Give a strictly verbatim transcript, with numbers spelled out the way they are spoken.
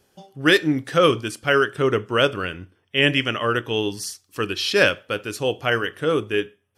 written code, this pirate code of Brethren, and even articles for the ship, but this whole pirate code that